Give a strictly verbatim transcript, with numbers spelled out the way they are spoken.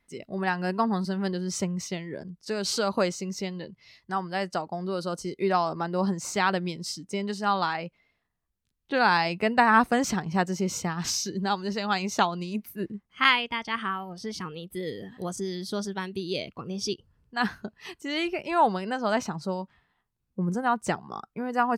我们两个共同身份就是新鲜人，这个社会新鲜人。然后我们在找工作的时候其实遇到了蛮多很瞎的面试，今天就是要来就来跟大家分享一下这些瞎事。那我们就先欢迎小妮子。嗨，大家好，我是小妮子，我是硕士班毕业，广电系。那其实因为我们那时候在想说我们真的要讲吗？因为这样会